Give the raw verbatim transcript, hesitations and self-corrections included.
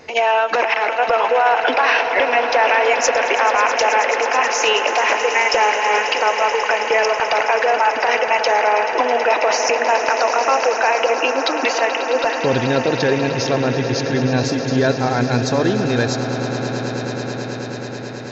Ya, berharap bahwa entah dengan cara yang seperti apa, cara edukasi, entah dengan cara kita melakukan dialog antar agama, entah dengan cara mengunggah postingan atau apapun, keadaan ini tuh bisa diubah. Koordinator Jaringan Islam Anti Diskriminasi Jihad Aan Ansori menilai